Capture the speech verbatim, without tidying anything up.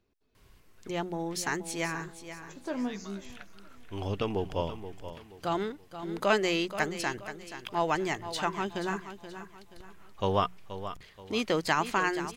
你有冇散紙啊？我都冇噃。咁唔該你等陣，我揾人唱開佢啦。好啊，好啊。呢度找翻